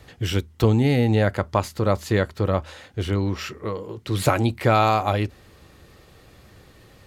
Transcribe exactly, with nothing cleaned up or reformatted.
Že to nie je nejaká pastorácia, ktorá že už uh, tu zaniká a je